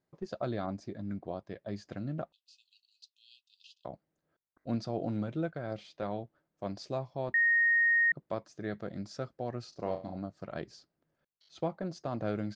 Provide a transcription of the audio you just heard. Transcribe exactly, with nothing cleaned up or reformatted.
Wat is 'n alliansie in Ngwathe eis dringende aksie herstel. Ons sal onmiddellike herstel van slaggate, padstrepe en sigbare straatname vereis. Swak instandhoudings